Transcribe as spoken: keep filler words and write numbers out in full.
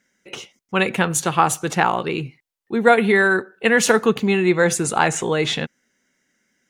when it comes to hospitality. We wrote here, inner circle community versus isolation.